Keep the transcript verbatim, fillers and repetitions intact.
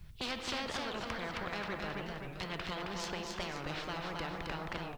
He had said a little prayer for everybody, and had fallen asleep there on the flower-decked balcony.